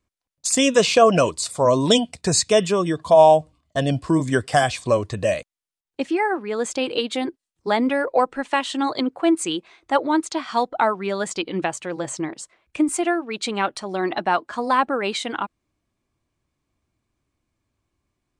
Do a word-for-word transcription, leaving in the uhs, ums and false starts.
See the show notes for a link to schedule your call and improve your cash flow today. If you're a real estate agent, lender, or professional in Quincy that wants to help our real estate investor listeners, consider reaching out to learn about collaboration opportunities.